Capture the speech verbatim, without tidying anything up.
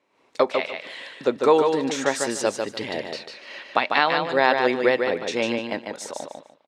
Okay, okay. The, the Golden, Golden Tresses of the Dead, by Alan Bradley, read by Jane Entwistle.